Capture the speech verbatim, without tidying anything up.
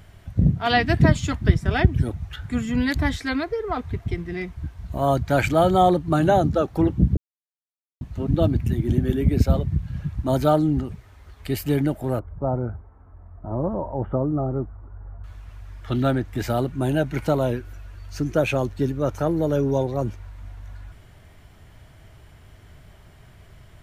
Alayda taş çok kıysalar mı? Çok. Gürcünle taşlarına değil mi alıp git kendileri? Aa, taşlarını alıp mayna da kulup bunda mitlegili meleke alıp mazalın kesilerini kurattıkları. Ama o salın arı fundamentke alıp mayna bir talay sıntaş alıp gelip atkallalay uvalgan.